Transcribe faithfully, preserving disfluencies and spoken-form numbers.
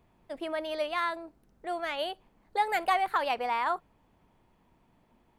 ถึงพิมพ์วันนี้หรือยังรู้ไหมเรื่องนั้นกลายเป็นข่าวใหญ่ไปแล้ว